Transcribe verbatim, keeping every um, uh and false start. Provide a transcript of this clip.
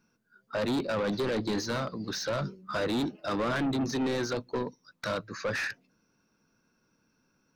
hari abagerageza gusa hari abandi nzi neza ko batadufasha